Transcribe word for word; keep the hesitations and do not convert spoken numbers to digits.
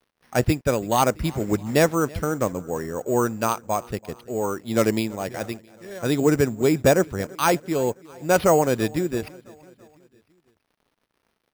I think that a lot of people would never have turned on the Warrior or not bought tickets or, you know what I mean? Like, I think I think it would have been way better for him. I feel, and that's why I wanted to do this.